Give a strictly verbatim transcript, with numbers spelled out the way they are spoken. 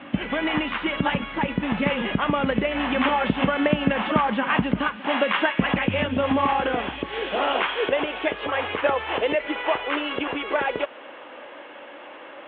Running this shit like Tyson Gay. I'm a LaDainian Marshall, remain a charger. I just hop from the track like I am the martyr. Uh, let me catch myself, and if you fuck me, you be by your